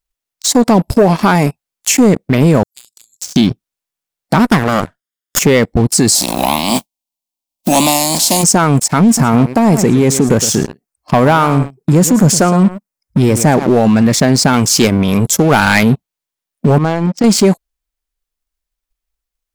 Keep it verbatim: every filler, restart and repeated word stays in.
受到迫害却没有气，打倒了却不致死亡。我们身上常常带着耶稣的死，好让耶稣的生也在我们的身上显明出来。我们这些